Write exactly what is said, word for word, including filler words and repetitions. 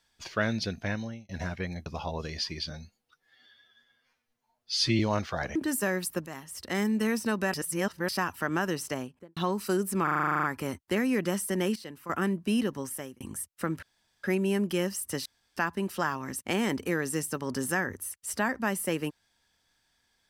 friends and family and having the holiday season. See you on Friday. Deserves the best, and there's no better deal for a shop for Mother's Day than Whole Foods Market. They're your destination for unbeatable savings, from premium gifts to shopping flowers and irresistible desserts. Start by saving